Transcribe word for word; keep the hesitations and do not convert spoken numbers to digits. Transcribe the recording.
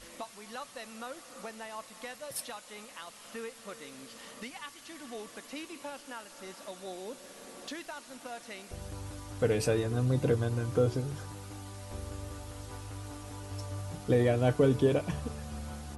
But we love them most when they are together judging our suet puddings. The Attitude Award for T V Personalities Award twenty thirteen. Pero esa Diana es muy tremenda, entonces le gana a cualquiera.